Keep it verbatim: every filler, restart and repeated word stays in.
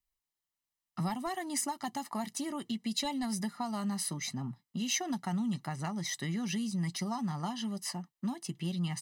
Варвара несла кота в квартиру и печально вздыхала о насущном. Еще накануне казалось, что ее жизнь начала налаживаться, но теперь не